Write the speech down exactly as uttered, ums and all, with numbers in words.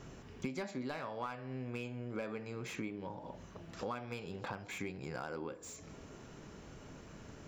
They just rely on one main revenue stream or one main income stream, in other words.